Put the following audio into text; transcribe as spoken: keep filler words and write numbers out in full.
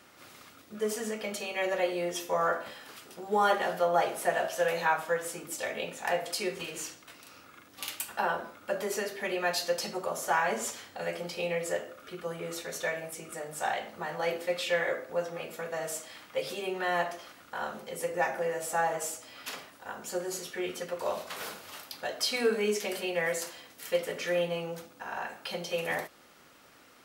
This is a container that I use for one of the light setups that I have for seed startings. I have two of these. Um, but this is pretty much the typical size of the containers that people use for starting seeds inside. My light fixture was made for this. The heating mat um, is exactly this size. Um, so this is pretty typical. But two of these containers fits a draining uh, container.